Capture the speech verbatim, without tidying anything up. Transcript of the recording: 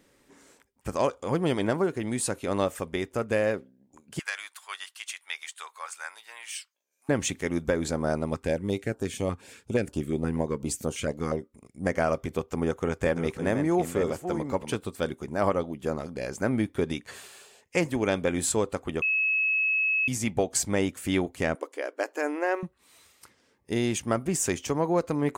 Tehát, hogy mondjam, én nem vagyok egy műszaki analfabéta, de kiderült, hogy egy kicsit mégis tudok az lenni, ugyanis nem sikerült beüzemelnem a terméket, és a rendkívül nagy magabiztossággal megállapítottam, hogy akkor a termék nem, nem jó, fölvettem a kapcsolatot velük, hogy ne haragudjanak, de ez nem működik. Egy órán belül szóltak, hogy a EasyBox melyik fiókjába kell betennem, és már vissza is csomagoltam, amikor